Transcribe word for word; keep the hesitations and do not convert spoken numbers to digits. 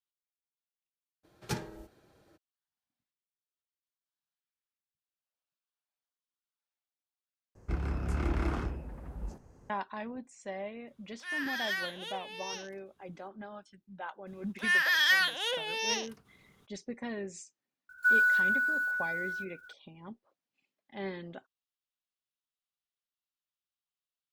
Yeah, I would say, just from what I've learned about Bonnaroo, I don't know if that one would be the best one to start with, just because it kind of requires you to camp, and